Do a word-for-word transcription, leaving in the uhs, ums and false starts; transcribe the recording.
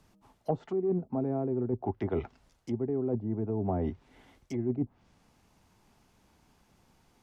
Australian മലയാളികളുടെ കുട്ടികൾ ഇവിടെയുള്ള ജീവിതവുമായി ഇഴുകി